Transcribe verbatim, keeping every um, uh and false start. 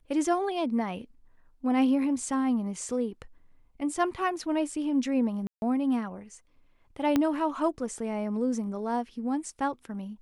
It is only at night, when I hear him sighing in his sleep, and sometimes when I see him dreaming in the morning hours, that I know how hopelessly I am losing the love he once felt for me